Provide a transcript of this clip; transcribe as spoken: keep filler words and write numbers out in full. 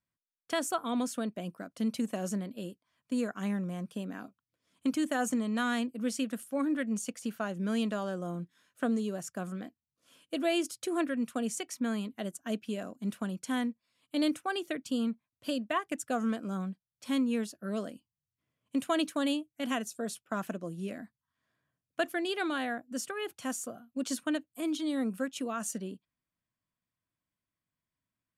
Tesla almost went bankrupt in two thousand eight, the year Iron Man came out. In two thousand nine, it received a four hundred sixty-five million dollars loan from the U S government. It raised two hundred twenty-six million dollars at its I P O in twenty ten, and in twenty thirteen paid back its government loan ten years early. In twenty twenty, it had its first profitable year. But for Niedermeyer, the story of Tesla, which is one of engineering virtuosity,